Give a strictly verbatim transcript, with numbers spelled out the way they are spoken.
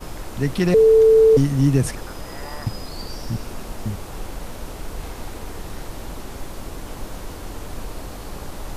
できればいいですけど。